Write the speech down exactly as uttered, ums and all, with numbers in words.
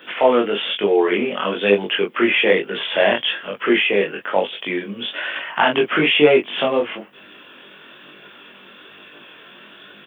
follow the story. I was able to appreciate the set, appreciate the costumes, and appreciate some of